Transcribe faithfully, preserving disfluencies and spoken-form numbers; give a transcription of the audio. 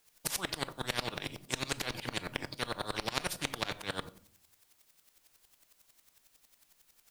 unfortunate reality in the gun community. There are a lot of people out there